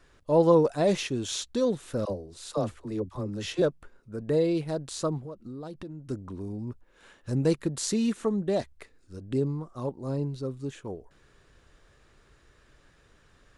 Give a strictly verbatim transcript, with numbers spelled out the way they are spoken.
Although ashes still fell softly upon the ship, the day had somewhat lightened the gloom, and they could see from deck the dim outlines of the shore.